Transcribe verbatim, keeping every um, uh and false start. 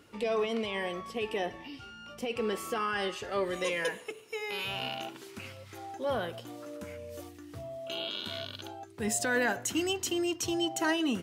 go in there and take a take a massage over there. Look. They start out teeny, teeny, teeny, tiny.